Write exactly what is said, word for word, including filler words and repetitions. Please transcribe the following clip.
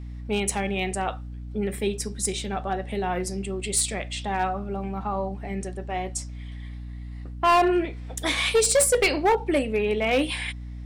Me and Tony end up in the fetal position up by the pillows, and George is stretched out along the whole end of the bed. Um, he's just a bit wobbly, really.